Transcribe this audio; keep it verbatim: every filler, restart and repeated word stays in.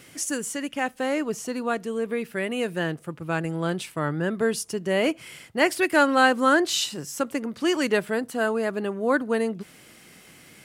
Thanks to the City Cafe with citywide delivery for any event for providing lunch for our members today. Next week on Live Lunch, something completely different. Uh, we have an award-winning